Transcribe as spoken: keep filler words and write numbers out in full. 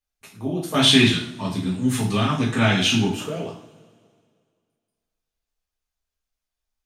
Goed foar sizze, as ik een onvoldwaande krije soe op skoalle.